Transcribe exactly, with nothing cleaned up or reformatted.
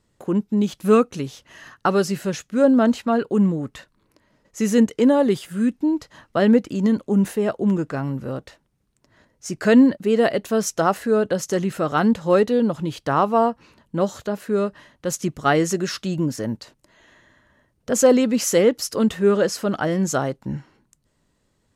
Kunden nicht wirklich, aber sie verspüren manchmal Unmut. Sie sind innerlich wütend, weil mit ihnen unfair umgegangen wird. Sie können weder etwas dafür, dass der Lieferant heute noch nicht da war, noch dafür, dass die Preise gestiegen sind. Das erlebe ich selbst und höre es von allen Seiten.